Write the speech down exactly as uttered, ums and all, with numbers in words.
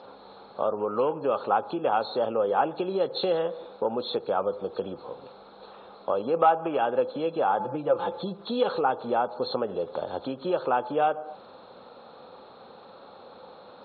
और वो लोग जो अखलाकी लिहाज से अहल व अयाल के लिए अच्छे हैं वो मुझसे क़यामत में करीब होंगे। और ये बात भी याद रखिए कि आदमी जब हकीकी अखलाकियात को समझ लेता है, हकीकी अखलाकियात